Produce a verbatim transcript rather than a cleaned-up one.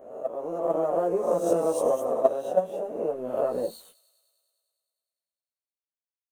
Radio per ser resposta per a xarxa i a la revés.